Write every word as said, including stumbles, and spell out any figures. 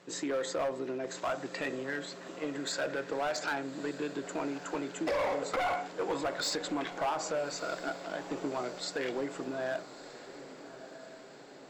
see ourselves in the next five to ten years. Andrew said that the last time they did the twenty twenty-two goals, it was like a six-month process. I, I think we want to stay away from that.